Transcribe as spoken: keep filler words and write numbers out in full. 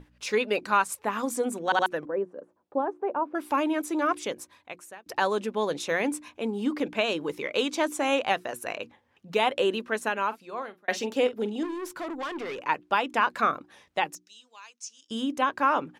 Treatment costs thousands less than braces. Plus, they offer financing options, accept eligible insurance, and you can pay with your H S A F S A. Get eighty percent off your impression kit when you use code WONDERY at Byte dot com. That's B Y T E dot com.